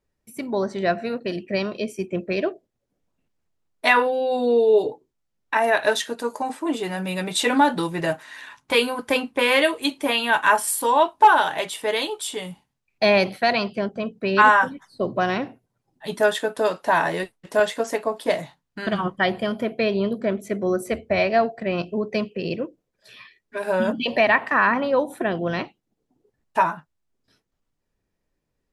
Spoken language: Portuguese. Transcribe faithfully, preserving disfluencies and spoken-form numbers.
Esse bolo, você já viu aquele creme, esse tempero? É o. Ai, eu acho que eu tô confundindo, amiga. Me tira uma dúvida. Tem o tempero e tem a, a sopa? É diferente? É diferente, tem o tempero e tem Ah, a sopa, né? então acho que eu tô. Tá, eu, então acho que eu sei qual que é. Hum, Pronto, aí tem o temperinho do creme de cebola. Você pega o creme, o tempero e aham, tempera a carne ou o frango, né? tá.